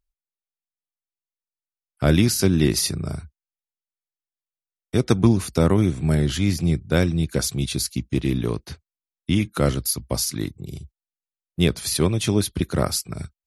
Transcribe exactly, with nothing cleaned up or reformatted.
Алиса Лесина. Это был второй в моей жизни дальний космический перелет. И, кажется, последний. Нет, все началось прекрасно.